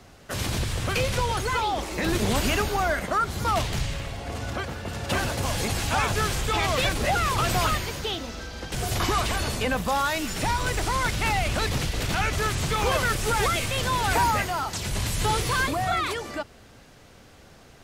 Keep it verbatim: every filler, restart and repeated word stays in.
Eagle assault! Hit him where it hurts most! Tiger Storm! I'm on! Confiscated! Crush! In a vine! Talon Hurricane! Azure Storm! Glitter Dragon! Lightning Orb! Photon Flash! Where you go?